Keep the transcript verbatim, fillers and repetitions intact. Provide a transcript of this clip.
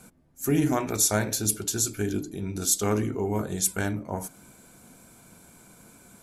three hundred scientists participated in the study over a span of